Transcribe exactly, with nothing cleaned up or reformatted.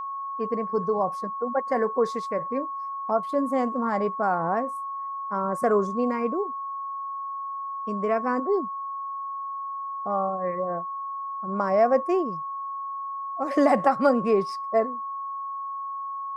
इतने फुद्दू ऑप्शन तो, बट चलो कोशिश करती हूँ। ऑप्शंस हैं तुम्हारे पास आ, सरोजनी नायडू, इंदिरा गांधी और मायावती और लता मंगेशकर।